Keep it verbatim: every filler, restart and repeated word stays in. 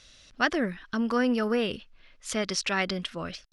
"Mother, I'm going your way," said a strident voice.